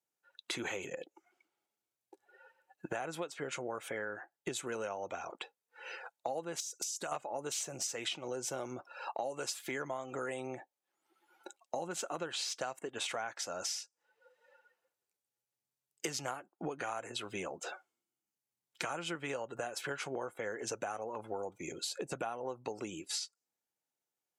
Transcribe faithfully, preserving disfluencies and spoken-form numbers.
to hate it. That is what spiritual warfare is really all about. All this stuff, all this sensationalism, all this fear-mongering, all this other stuff that distracts us is not what God has revealed. God has revealed that spiritual warfare is a battle of worldviews. It's a battle of beliefs.